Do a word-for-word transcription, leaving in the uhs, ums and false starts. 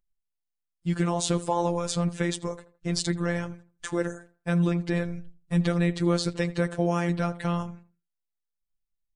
You can also follow us on Facebook, Instagram, Twitter, and LinkedIn, and donate to us at think tech hawaii dot com.